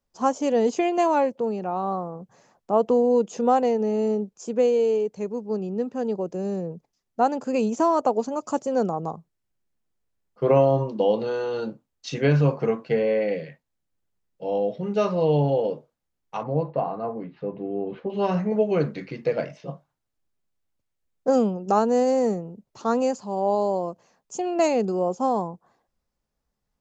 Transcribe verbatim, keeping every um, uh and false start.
사실은 실내 활동이랑 나도 주말에는 집에 대부분 있는 편이거든. 나는 그게 이상하다고 생각하지는 않아. 그럼 너는 집에서 그렇게 어, 혼자서 아무것도 안 하고 있어도 소소한 행복을 느낄 때가 있어? 응, 나는 방에서 침대에 누워서